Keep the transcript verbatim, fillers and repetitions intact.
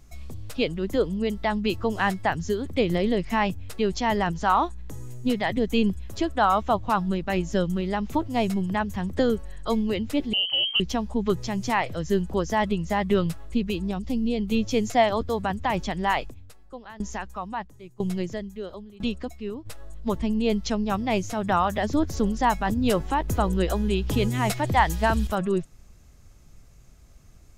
Hiện đối tượng Nguyên đang bị công an tạm giữ để lấy lời khai, điều tra làm rõ. Như đã đưa tin, trước đó vào khoảng mười bảy giờ mười lăm phút ngày mùng năm tháng tư, ông Nguyễn Viết Lý trong khu vực trang trại ở rừng của gia đình ra đường thì bị nhóm thanh niên đi trên xe ô tô bán tải chặn lại. Công an xã có mặt để cùng người dân đưa ông Lý đi cấp cứu. Một thanh niên trong nhóm này sau đó đã rút súng ra bắn nhiều phát vào người ông Lý khiến hai phát đạn găm vào đùi